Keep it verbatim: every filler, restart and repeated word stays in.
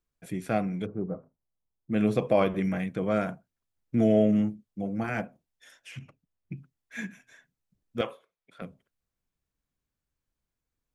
ซีซั่นก็คือแบบไม่รู้สปอยดีไหมแต่ว่างงงงมากแบบครับ